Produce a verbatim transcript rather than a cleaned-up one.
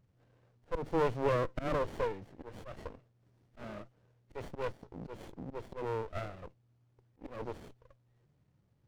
twenty-fours will auto-save your session. Uh, just with this, this little, uh, you know, this